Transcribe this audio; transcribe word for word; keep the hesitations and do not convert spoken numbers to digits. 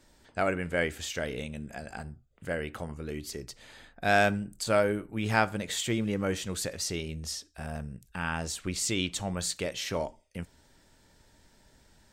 That would have been very frustrating and, and, and very convoluted. Um, so we have an extremely emotional set of scenes um, as we see Thomas get shot. In